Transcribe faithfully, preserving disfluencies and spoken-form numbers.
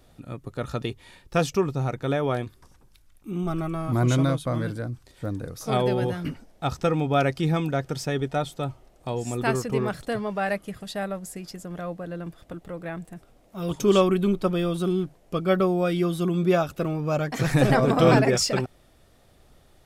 په کرخه دی. تاسو ټول ته هرکلی وایم. مننه مننه پامیر جان ژوندی اوسه. او اختر مبارکي هم ډاکټر صاحب تاسو ته او ملګرو ټول. تاسو د اختر مبارکي خوشاله اوسئ چې زم راوبللم خپل پروګرام ته. او ټول اوریدونکو ته به یو ځل په ګډه ووایو یو ځل بیا اختر مبارک.